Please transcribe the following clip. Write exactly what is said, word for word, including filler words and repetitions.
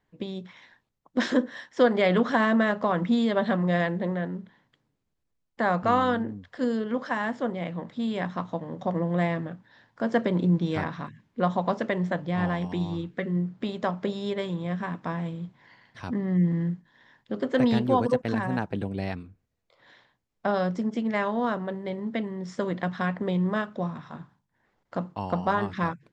ปี ส่วนใหญ่ลูกค้ามาก่อนพี่จะมาทำงานทั้งนั้น แต่อืก็มคือลูกค้าส่วนใหญ่ของพี่อะค่ะของของโรงแรมอะก็จะเป็นอินเดียค่ะครับแล้วเขาก็จะเป็นสัญญาอ๋รายปีอเป็นปีต่อปีอะไรอย่างเงี้ยค่ะไปอืครับมแล้วก็จะแต่มีพการอยู่ก็จะเป็นลัวกลูกค้ากษณะเป็นโรงแรมเออจริงๆแล้วอะมันเน้นเป็นสวีทอพาร์ตเมนต์มากกว่าค่ะกับอ๋อกับบ้านพักครับ